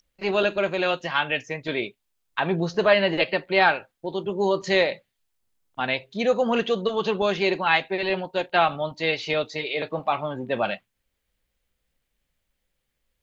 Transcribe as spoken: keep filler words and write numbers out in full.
বলে করে ফেলে হচ্ছে হান্ড্রেড সেঞ্চুরি। আমি বুঝতে পারি না যে একটা প্লেয়ার কতটুকু হচ্ছে মানে কিরকম হলে চোদ্দ বছর বয়সে এরকম আইপিএল এর মতো একটা মঞ্চে সে হচ্ছে এরকম পারফরমেন্স দিতে পারে।